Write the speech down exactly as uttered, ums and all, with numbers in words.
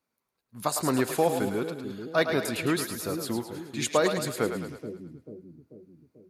Was man hier vorfindet, eignet sich höchstens dazu, die Speichen zu verbiegen.